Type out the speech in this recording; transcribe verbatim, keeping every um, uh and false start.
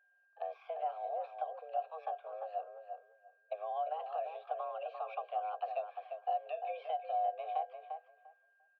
Euh, Séverin, c'était en Coupe de France à Toulouse. Ils vont remettre justement en lice son championnat parce que euh, depuis cette euh, défaite,